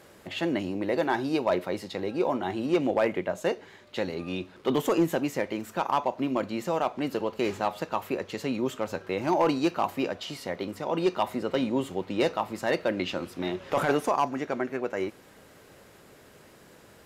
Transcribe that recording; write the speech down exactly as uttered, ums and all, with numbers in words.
Connection नहीं मिलेगा, ना ही ये वाईफाई से चलेगी और ना ही ये मोबाइल डेटा से चलेगी। तो दोस्तों इन सभी सेटिंग्स का आप अपनी मर्जी से और अपनी ज़रूरत के हिसाब से काफ़ी अच्छे से यूज़ कर सकते हैं और ये काफ़ी अच्छी सेटिंग्स है और ये काफ़ी ज़्यादा यूज़ होती है काफ़ी सारे कंडीशंस में। तो खैर दोस्तों आप मुझे कमेंट करके बताइए